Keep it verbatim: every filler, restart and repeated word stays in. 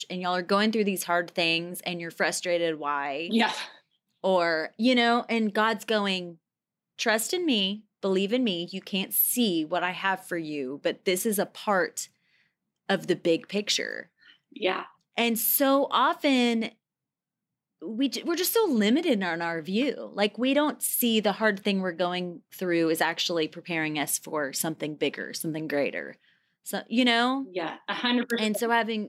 and y'all are going through these hard things and you're frustrated why. Yeah. Or, you know, and God's going, trust in me, believe in me. You can't see what I have for you, but this is a part of the big picture. Yeah. And so often we, we're just so limited in our view. Like we don't see the hard thing we're going through is actually preparing us for something bigger, something greater. So, you know? Yeah, a hundred percent. And so having